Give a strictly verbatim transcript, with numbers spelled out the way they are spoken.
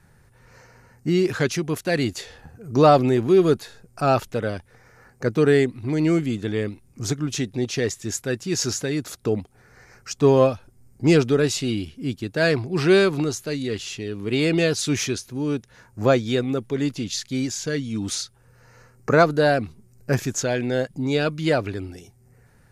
И хочу повторить главный вывод автора, который мы не увидели в заключительной части статьи, состоит в том, что между Россией и Китаем уже в настоящее время существует военно-политический союз, правда, официально не объявленный.